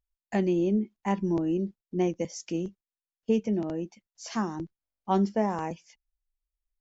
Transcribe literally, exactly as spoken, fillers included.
Yn un er mwyn neu ddysgu, hyd yn oed tan, ond fe aeth.